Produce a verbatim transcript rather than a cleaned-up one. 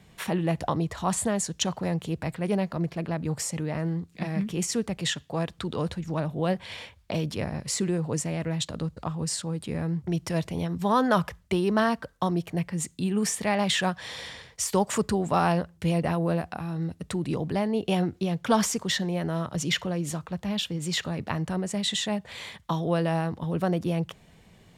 felület, amit használsz, hogy csak olyan képek legyenek, amit legalább jogszerűen uh-huh. készültek, és akkor tudod, hogy valahol egy szülő hozzájárulást adott ahhoz, hogy mi történjen. Vannak témák, amiknek az illusztrálása stockfotóval például um, tud jobb lenni. Ilyen, ilyen klasszikusan ilyen az iskolai zaklatás, vagy az iskolai bántalmazás eset, ahol, uh, ahol van egy ilyen